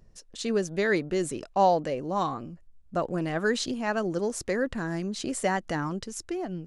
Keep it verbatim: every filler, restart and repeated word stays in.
She was very busy all day long, but whenever she had a little spare time, she sat down to spin.